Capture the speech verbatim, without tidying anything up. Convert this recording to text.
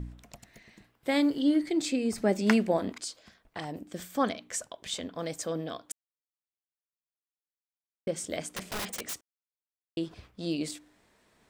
then you can choose whether you want um, the phonics option on it or not. This list, the phonetics used